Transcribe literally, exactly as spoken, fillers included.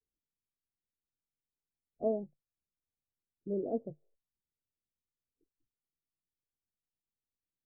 اه، للأسف.